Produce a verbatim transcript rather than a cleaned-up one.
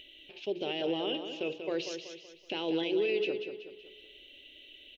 dialogue. So, of course, foul language or